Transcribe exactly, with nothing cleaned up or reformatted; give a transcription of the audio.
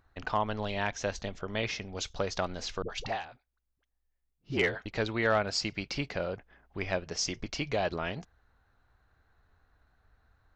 and commonly accessed information was placed on this first tab. Here, because we are on a C P T code, we have the C P T guidelines,